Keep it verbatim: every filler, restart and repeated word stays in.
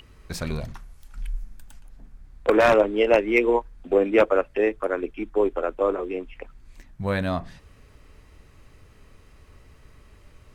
Te saludan. Hola Daniela, Diego, buen día para ustedes, para el equipo y para toda la audiencia. Bueno,